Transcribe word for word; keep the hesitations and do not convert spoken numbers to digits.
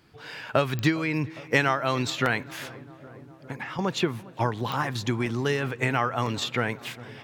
of doing in our own strength. And how much of our lives do we live in our own strength?